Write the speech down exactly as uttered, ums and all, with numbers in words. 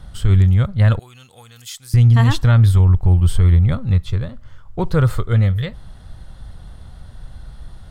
söyleniyor. Yani oyunun oynanışını zenginleştiren Aha. bir zorluk olduğu söyleniyor neticede. O tarafı önemli.